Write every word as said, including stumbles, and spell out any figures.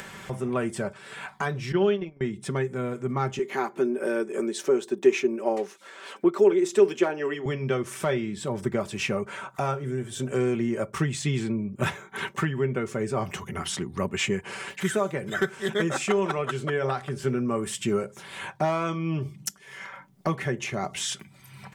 than later. And joining me to make the, the magic happen uh, in this first edition of, we're calling it still the January window phase of the Gutter Show, uh, even if it's an early uh, pre-season, pre-window phase. Oh, I'm talking absolute rubbish here. Should we start again? No. It's Sean Rogers, Neil Atkinson and Mo Stewart. Um, okay, chaps.